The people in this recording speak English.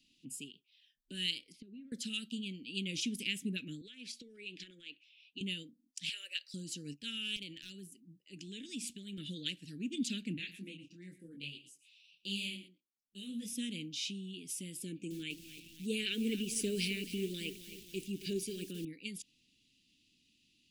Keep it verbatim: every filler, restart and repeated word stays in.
and see. But so we were talking, and, you know, she was asking me about my life story and kind of like, you know, how I got closer with God. And I was literally spilling my whole life with her. We've been talking back for maybe three or four days. And all of a sudden, she says something like, yeah, I'm going to be so happy, like, if you post it, like, on your Instagram.